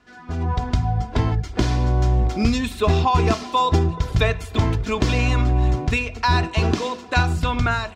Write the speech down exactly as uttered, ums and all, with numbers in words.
Nu så har jag fått fett stort problem. Det är en gåta som är